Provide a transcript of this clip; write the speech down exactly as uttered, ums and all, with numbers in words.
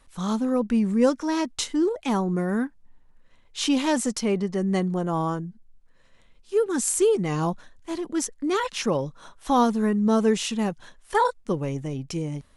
Father'll be real glad too, Elmer." She hesitated and then went on. "You must see now that it was natural Father and Mother should have felt the way they did.